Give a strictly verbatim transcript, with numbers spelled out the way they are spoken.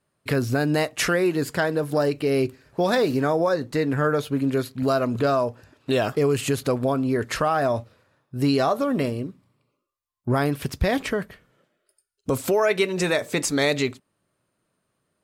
because then that trade is kind of like a, well, hey, you know what? It didn't hurt us. We can just let him go. Yeah. It was just a one-year trial. The other name, Ryan Fitzpatrick. Before I get into that Fitzmagic,